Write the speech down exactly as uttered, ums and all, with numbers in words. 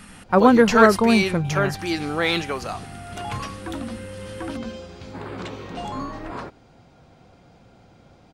I but wonder how we're going from here. Turn speed and range goes up.